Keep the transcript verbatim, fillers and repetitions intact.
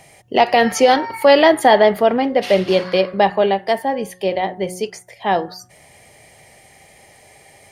La canción fue lanzada en forma independiente bajo la casa disquera The Sixth House.